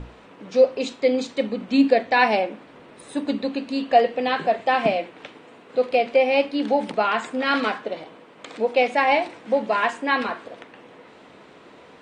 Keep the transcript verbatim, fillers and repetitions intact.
जो इष्टनिष्ठ बुद्धि करता है, सुख दुख की कल्पना करता है, तो कहते हैं कि वो वासना मात्र है। वो कैसा है? वो वासना मात्र।